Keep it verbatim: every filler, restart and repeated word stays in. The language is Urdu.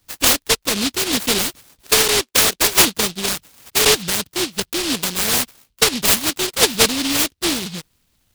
کمیٹی نے چلا اور ایک مرتبہ کر دیا اور اس بات کو یقینی بنایا کہ گاہکوں کی ضروریات پوری ہیں۔